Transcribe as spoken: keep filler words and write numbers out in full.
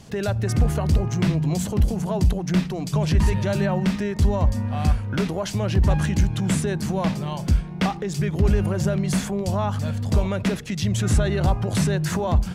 T'es la tête pour faire le tour du monde, on se retrouvera autour d'une tombe. Quand j'étais galère, où t'es toi? Ah. Le droit chemin, j'ai pas pris du tout cette voie. Non. A S B gros, les vrais amis se font rares. Comme un keuf qui dit monsieur ça ira pour cette fois.